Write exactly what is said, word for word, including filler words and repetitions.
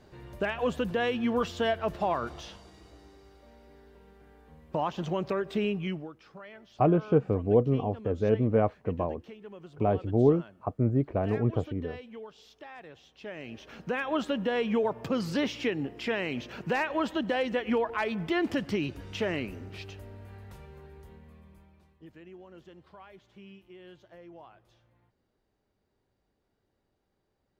That was the day you were set apart. Colossians one thirteen, you were transferred. Alle Schiffe wurden auf derselben Werft gebaut. Gleichwohl hatten sie kleine Unterschiede. That was the day your position changed. That was the day that your identity changed. If anyone is in Christ, he is a what?